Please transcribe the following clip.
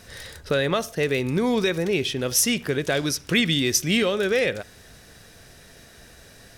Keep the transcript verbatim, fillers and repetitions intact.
So I must have a new definition of secret I was previously unaware of.